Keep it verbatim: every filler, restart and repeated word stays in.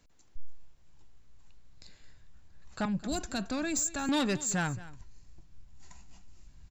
компот который становится